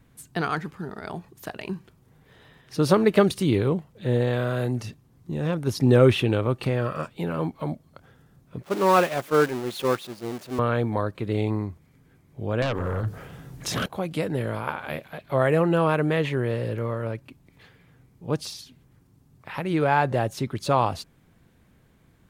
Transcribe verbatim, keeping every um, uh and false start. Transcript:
in an entrepreneurial setting. So somebody comes to you and you have this notion of, okay, I, you know, I'm, I'm putting a lot of effort and resources into my marketing, whatever. It's not quite getting there, I, I, or I don't know how to measure it, or like, what's, how do you add that secret sauce?